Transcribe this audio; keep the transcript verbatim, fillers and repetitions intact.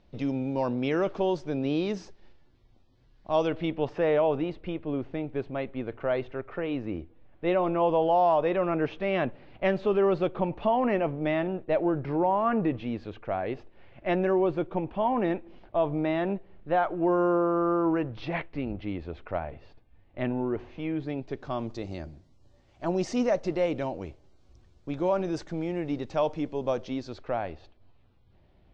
do more miracles than these, other people say, oh, these people who think this might be the Christ are crazy. They don't know the law. They don't understand. And so there was a component of men that were drawn to Jesus Christ, and there was a component of men that were rejecting Jesus Christ and were refusing to come to Him. And we see that today, don't we? We go into this community to tell people about Jesus Christ.